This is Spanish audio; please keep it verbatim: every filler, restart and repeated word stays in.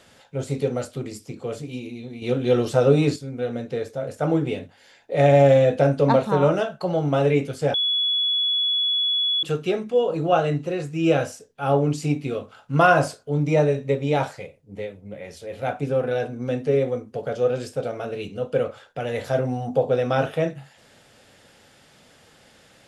los sitios más turísticos y, y yo, yo lo he usado y es, realmente está, está muy bien. Eh, tanto en Ajá. Barcelona como en Madrid, o sea, mucho tiempo, igual en tres días a un sitio, más un día de, de viaje, de, es, es rápido realmente, en pocas horas estás en Madrid, ¿no? Pero para dejar un poco de margen,